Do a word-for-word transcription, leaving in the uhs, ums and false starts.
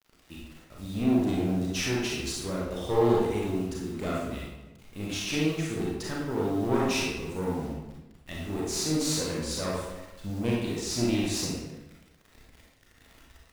of yielding of the churches throughout the whole of Italy to the government in exchange for the temporal lordship of Rome, and who had since set himself to make it a city of sin.